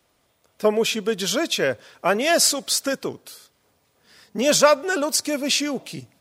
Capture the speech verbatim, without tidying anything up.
To musi być życie, a nie substytut. Nie żadne ludzkie wysiłki.